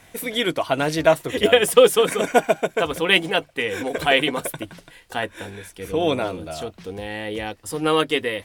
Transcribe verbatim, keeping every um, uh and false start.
すぎると鼻血出すときある。いやそうそうそう多分それになってもう帰りますって言って帰ったんですけどそうなんだ。ちょっとねいやそんなわけで